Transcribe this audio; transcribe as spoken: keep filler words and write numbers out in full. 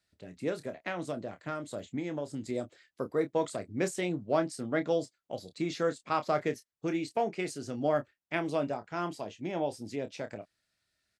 ideas, go to amazon.com slash Media Motion T M for great books like Missing, Once, and Wrinkles, also t-shirts, pop sockets, hoodies, phone cases, and more. Amazon.com slash Media Motion T M. Check it out.